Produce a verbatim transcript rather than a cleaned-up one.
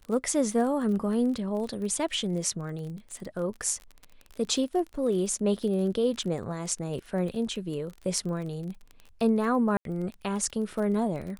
"Looks as though I'm going to hold a reception this morning," said Oakes. "The chief of police making an engagement last night for an interview this morning, and now Martin asking for another."